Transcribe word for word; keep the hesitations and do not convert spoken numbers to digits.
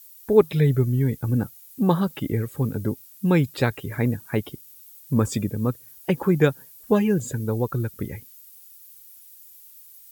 ꯄꯣꯠ ꯂꯩꯕ ꯃꯤꯑꯣꯏ ꯑꯃꯅ ꯃꯍꯥꯛꯀꯤ ꯏꯌꯔꯐꯣꯟ ꯑꯗꯨ ꯃꯩ ꯆꯥꯛꯈꯤ ꯍꯥꯏꯅ ꯍꯥꯏꯈꯤ꯫ ꯃꯁꯤꯒꯤꯗꯃꯛ ꯑꯩꯈꯣꯏꯗ ꯋꯥꯌꯦꯜꯁꯪꯗ ꯋꯥꯀꯠꯂꯛꯄ ꯌꯥꯏ꯫